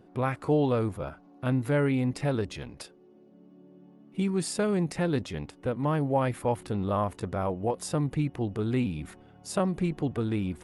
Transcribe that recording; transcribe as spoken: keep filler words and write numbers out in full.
black all over, and very intelligent. He was so intelligent that my wife often laughed about what some people believe. Some people believe